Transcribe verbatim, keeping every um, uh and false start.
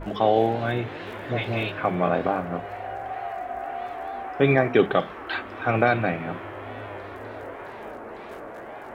เขาให้ให้ให้ทำอะไรบ้างครับเป็นงานเกี่ยวกับทางด้านไหนครับ